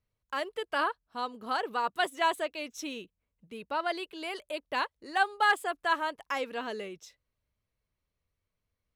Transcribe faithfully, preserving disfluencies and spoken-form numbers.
अन्ततः हम घर वापस जा सकैत छी। दीपावलीक लेल एकटा लम्बा सप्ताहान्त आबि रहल अछि।